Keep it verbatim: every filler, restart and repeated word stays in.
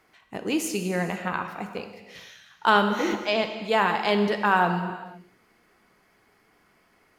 at least a year and a half, I think. Um, and yeah, and um,